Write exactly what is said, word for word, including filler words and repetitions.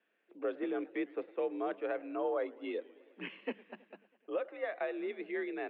Brazilian pizza so much you have no idea. Luckily, I, I live here in